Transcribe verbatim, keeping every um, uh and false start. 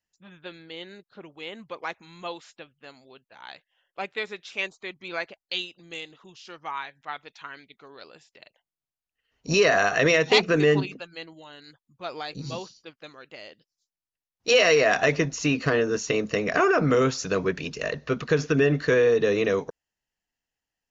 the men could win, but like most of them would die. Like there's a chance there'd be like eight men who survive by the time the gorilla's dead. Yeah, I mean, I think the men. Technically, the men won, but like most of them are dead. Yeah, yeah, I could see kind of the same thing. I don't know, most of them would be dead, but because the men could, uh, you know,